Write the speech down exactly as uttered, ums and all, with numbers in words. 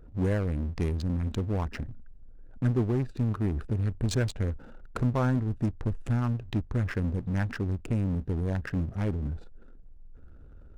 wearing days and nights of watching, and the wasting grief that had possessed her, combined with the profound depression that naturally came with the reaction of idleness,